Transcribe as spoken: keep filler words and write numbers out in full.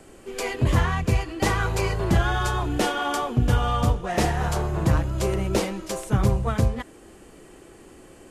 Getting high, getting down, getting no, no, nowhere. Not getting into someone.